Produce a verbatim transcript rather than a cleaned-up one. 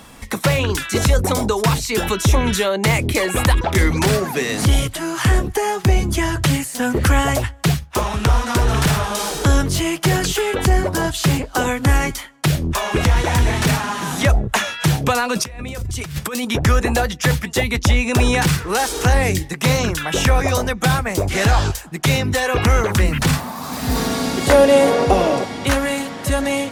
caffeine 지칠 틈도 없이 보충전해 Can't stop your moving 지루함 따윈 여기선 crime Oh no no no no 움직여 쉴 틈 없이 all night Oh yeah yeah yeah yeah Yup 뻔한 건 재미없지 분위기 good 에너지 트리플 즐겨 지금이야 Let's play the game I'll show you 오늘 밤에 Get up 느낌대로 grooving Turn it up 이리 to me